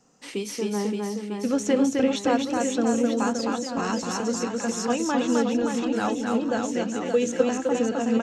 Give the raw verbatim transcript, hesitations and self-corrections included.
Difícil, né? Se você não prestar atenção no passo a passo, se você ficar só imaginando no final, não dá certo. Foi isso que eu estava fazendo, eu estava